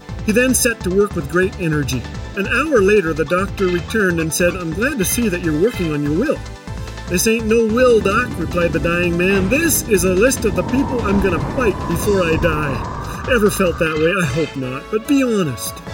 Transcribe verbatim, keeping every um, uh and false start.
He then set to work with great energy. An hour later, the doctor returned and said, "I'm glad to see that you're working on your will." "This ain't no will, Doc," replied the dying man. "This is a list of the people I'm gonna fight before I die." Ever felt that way? I hope not, but be honest.